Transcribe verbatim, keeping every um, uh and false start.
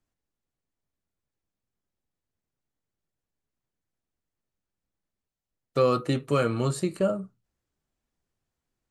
Todo tipo de música.